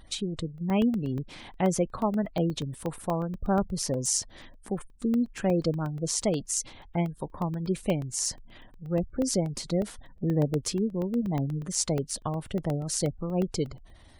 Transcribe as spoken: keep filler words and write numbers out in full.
constituted mainly as a common agent for foreign purposes, for free trade among the states, and for common defense. Representative liberty will remain in the states after they are separated.